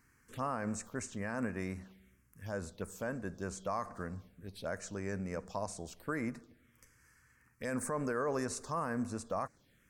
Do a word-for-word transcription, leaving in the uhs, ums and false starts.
times Christianity has defended this doctrine. It's actually in the Apostles' Creed. And from the earliest times, this doctrine